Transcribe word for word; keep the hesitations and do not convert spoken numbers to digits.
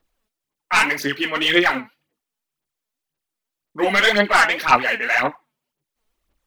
อ่านหนังสือพิมพ์วันนี้หรือยังรู้ไหมเรื่องเงินกลายเป็นข่าวใหญ่ไปแล้ว